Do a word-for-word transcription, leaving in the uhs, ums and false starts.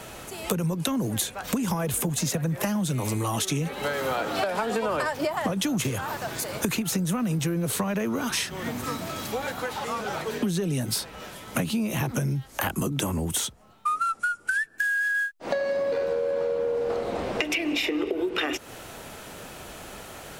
But at McDonald's, we hired forty-seven thousand of them last year. Very much. So, how's your night? Uh, yeah. Like George here, who keeps things running during a Friday rush. Resilience, making it happen at McDonald's. Attention all passengers.